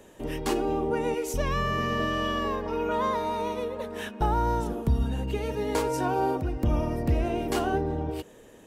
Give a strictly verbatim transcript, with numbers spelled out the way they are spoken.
Two weeks